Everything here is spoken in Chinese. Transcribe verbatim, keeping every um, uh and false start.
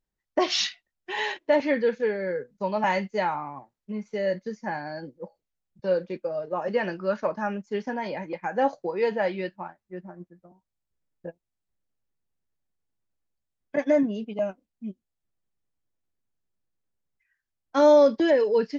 但是但是就是总的来讲，那些之前的这个老一点的歌手，他们其实现在也也还在活跃在乐团乐团之中。对，那那你比较，嗯，哦，对，我其